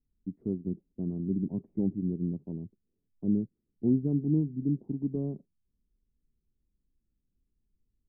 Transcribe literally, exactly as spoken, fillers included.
bir çözmek istenen, ne bileyim aksiyon filmlerinde falan. Hani o yüzden bunu bilim kurguda